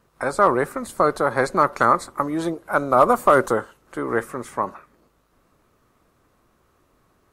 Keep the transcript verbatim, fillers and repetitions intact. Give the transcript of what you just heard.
As our reference photo has no clouds, I'm using another photo to reference from.